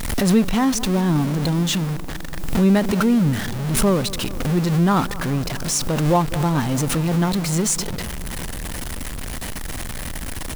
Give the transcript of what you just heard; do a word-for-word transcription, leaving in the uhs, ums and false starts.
As we passed around the donjon, we met the Green Man, the forest keeper, who did not greet us, but walked by as if we had not existed.